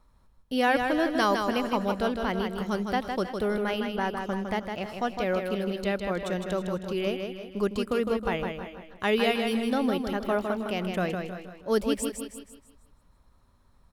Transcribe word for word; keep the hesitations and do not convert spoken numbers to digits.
ইয়াৰ ফলত নাওখনে সমতল পানীত ঘণ্টাত সত্তৰ মাইল বা ঘণ্টাত এশ তেৰ কিলোমিটাৰ পৰ্যন্ত গতিৰে গতি কৰিব পাৰে আৰু ইয়াৰ নিম্ন মধ্যাকৰ্ষণ কেন্দ্ৰই অধিক